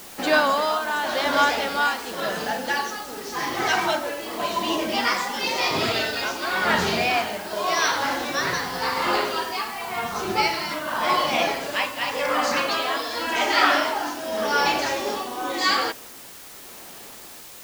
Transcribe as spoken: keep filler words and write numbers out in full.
C'è ora di matematica.